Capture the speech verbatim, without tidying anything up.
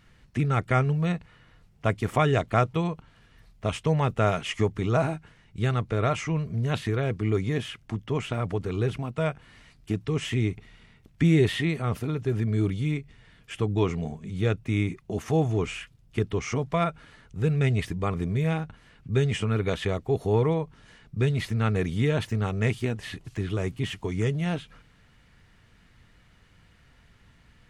Τι να κάνουμε, τα κεφάλια κάτω, τα στόματα σιωπηλά, για να περάσουν μια σειρά επιλογές που τόσα αποτελέσματα και τόση πίεση, αν θέλετε, δημιουργεί στον κόσμο. Γιατί ο φόβος και το σώπα δεν μένει στην πανδημία, μπαίνει στον εργασιακό χώρο, μπαίνει στην ανεργία, στην ανέχεια της, της λαϊκής οικογένειας.